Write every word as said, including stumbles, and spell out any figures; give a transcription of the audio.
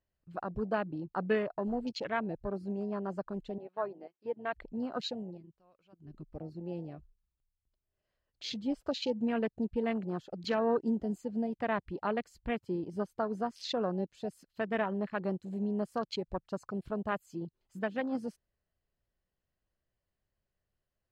w Abu Dhabi, aby omówić ramy porozumienia na zakończenie wojny, jednak nie osiągnięto żadnego porozumienia. trzydziestosiedmioletni pielęgniarz oddziału intensywnej terapii Alex Pretty został zastrzelony przez federalnych agentów w Minnesocie podczas konfrontacji. Zdarzenie zostało